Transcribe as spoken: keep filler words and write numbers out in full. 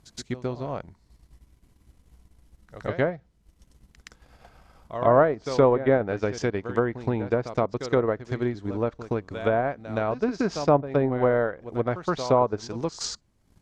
Just keep those on. Okay. okay. All right. All right. So, so again, as I said, a very clean desktop. Let's go to activities. We left click that. Now this is something where when I first saw this, it looks